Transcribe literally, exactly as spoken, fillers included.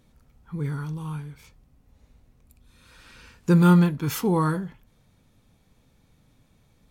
We are alive. The moment before,